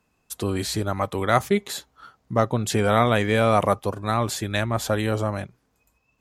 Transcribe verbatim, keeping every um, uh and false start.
Estudis cinematogràfics, va considerar la idea de retornar al cinema seriosament.